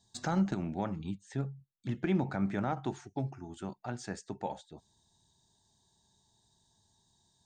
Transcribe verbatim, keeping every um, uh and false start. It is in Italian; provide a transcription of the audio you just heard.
Nonostante un buon inizio, il primo campionato fu concluso al sesto posto.